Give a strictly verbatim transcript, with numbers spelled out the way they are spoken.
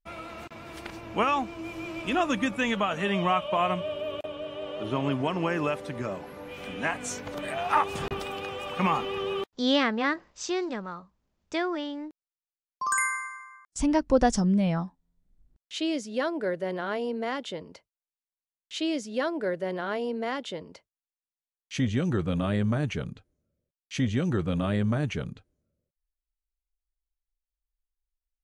Well, you know the good thing about hitting rock bottom? There's only one way left to go, and that's up. Come on. 이해하면 쉬운 영어. Doing. 생각보다 젊네요. She is younger than I imagined. She is younger than I imagined. She's younger than I imagined. She's younger than I imagined.